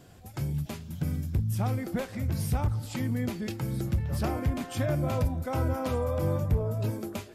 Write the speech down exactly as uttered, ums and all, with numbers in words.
ცალი ფეხი სახლში მიმდის, ცალი მრჩება უკანაო